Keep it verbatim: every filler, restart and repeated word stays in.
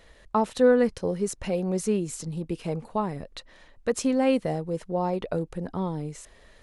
After a little his pain was eased and he became quiet, but he lay there with wide open eyes.